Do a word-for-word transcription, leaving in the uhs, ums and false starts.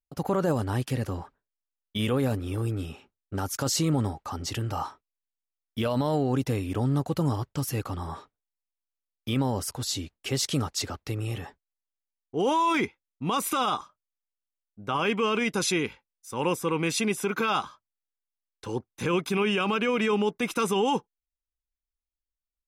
ところではないけれど、色や匂いに懐かしいものを感じるんだ。山を降りていろんなことがあったせいかな。今は少し景色が違って見える。おーい、マスター。だいぶ歩いたし、そろそろ飯にするか。とっておきの山料理を持ってきたぞ。